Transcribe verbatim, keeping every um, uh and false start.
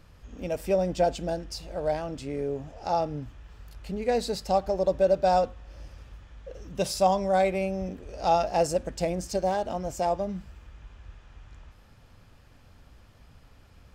you know, feeling judgment around you. Um, can you guys just talk a little bit about the songwriting uh, as it pertains to that on this album?